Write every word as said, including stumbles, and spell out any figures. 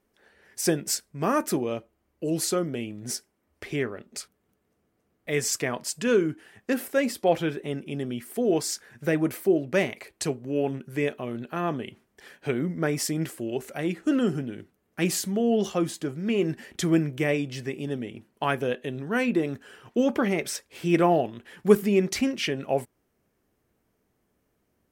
since Mātua also means parent. As scouts do, if they spotted an enemy force, they would fall back to warn their own army, who may send forth a hunuhunu, a small host of men to engage the enemy, either in raiding or perhaps head-on, with the intention of